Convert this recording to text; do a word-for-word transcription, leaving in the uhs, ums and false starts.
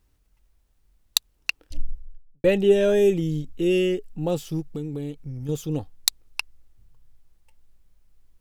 Bendiel li e masu kpengben nyosuno.